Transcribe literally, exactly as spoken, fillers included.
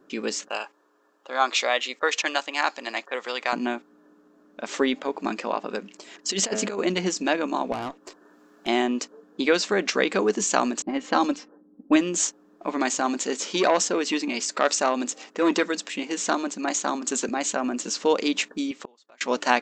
She was the, the wrong strategy. First turn, nothing happened, and I could have really gotten a, a free Pokemon kill off of it. So he decides to go into his Mega Mawile, and he goes for a Draco with his Salamence, and his Salamence wins over my Salamence. He also is using a Scarf Salamence. The only difference between his Salamence and my Salamence is that my Salamence is full H P, full special attack,